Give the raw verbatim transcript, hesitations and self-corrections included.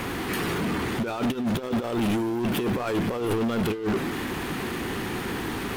Bihar Janata Dal youth ਤੇ ਭਾਜਪਾ ਦੇ ਦੋਨਾਂ ਪਰੇਡ